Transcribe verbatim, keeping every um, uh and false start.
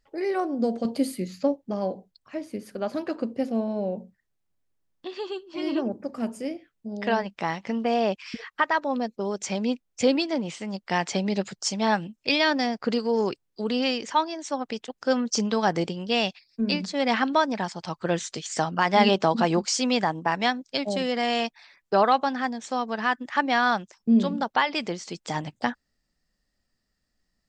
일 년 너 버틸 수 있어? 나 할 수 있어. 나 성격 급해서 일 년 어떡하지? 어, 그러니까. 근데 하다 보면 또 재미, 재미는 있으니까 재미를 붙이면 일 년은, 그리고 우리 성인 수업이 조금 진도가 느린 게 음, 일주일에 한 번이라서 더 그럴 수도 있어. 음, 만약에 너가 욕심이 난다면 어, 일주일에 여러 번 하는 수업을 하, 하면 좀 음. 더 빨리 늘 수 있지 않을까?